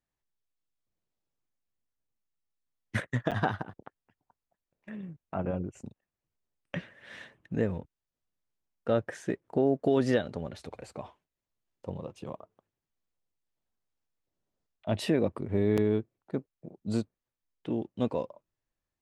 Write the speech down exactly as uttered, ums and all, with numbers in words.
あるあるですね。でも、学生、高校時代の友達とかですか？友達は。あ、中学、へえ、結構ずっと、なんか、